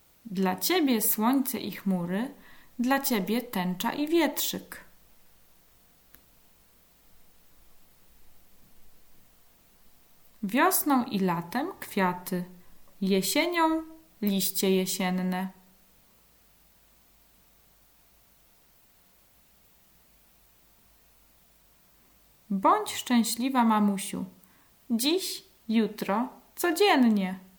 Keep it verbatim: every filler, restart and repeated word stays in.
Dla ciebie słońce i chmury, dla ciebie tęcza i wietrzyk. Wiosną i latem kwiaty, jesienią liście jesienne. Bądź szczęśliwa, mamusiu, dziś, jutro, codziennie.